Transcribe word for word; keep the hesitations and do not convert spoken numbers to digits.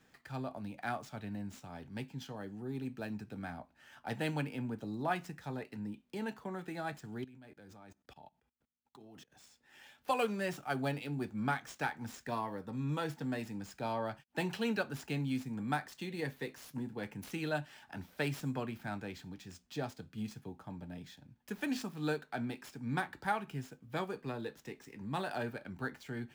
colour on the outside and inside, making sure I really blended them out. I then went in with a lighter colour in the inner corner of the eye to really make those eyes pop. Gorgeous. Following this, I went in with MAC Stack Mascara, the most amazing mascara, then cleaned up the skin using the MAC Studio Fix Smooth Wear Concealer and Face and Body Foundation, which is just a beautiful combination. To finish off the look, I mixed MAC Powder Kiss Velvet Blur lipsticks in Mullet Over and Brick Through